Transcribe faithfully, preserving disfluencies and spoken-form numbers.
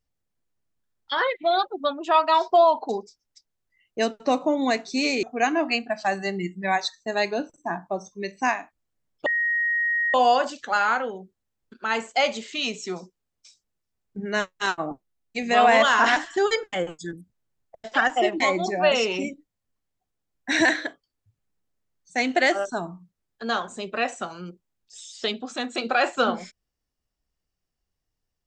Ai, vamos, vamos jogar um pouco. Eu tô com um aqui, procurando alguém pra fazer mesmo. Eu acho que você vai gostar. Posso começar? Pode, claro, mas é difícil? Não. Nível Vamos é lá. fácil e médio. É fácil É, e vamos médio. Eu acho ver. que sem pressão. Não, sem pressão. Cem por cento sem pressão.